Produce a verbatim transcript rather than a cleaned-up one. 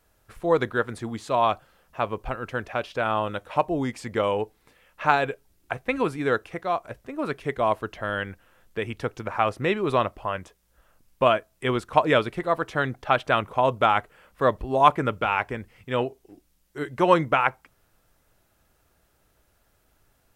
for the Griffins, who we saw have a punt return touchdown a couple weeks ago, had, I think it was either a kickoff, I think it was a kickoff return that he took to the house. Maybe it was on a punt, but it was called, yeah, it was a kickoff return touchdown called back for a block in the back. And, you know, going back